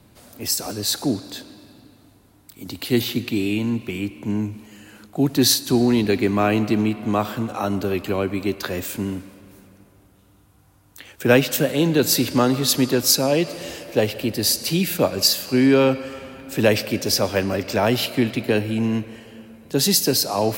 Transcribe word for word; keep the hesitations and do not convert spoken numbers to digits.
ist alles gut. In die Kirche gehen, beten, Gutes tun, in der Gemeinde mitmachen, andere Gläubige treffen. Vielleicht verändert sich manches mit der Zeit, vielleicht geht es tiefer als früher, vielleicht geht es auch einmal gleichgültiger hin. Das ist das Auf